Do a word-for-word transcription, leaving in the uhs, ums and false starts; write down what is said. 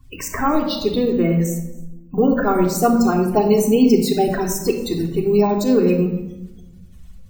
It's courage to do this, more courage sometimes than is needed to make us stick to the thing we are doing.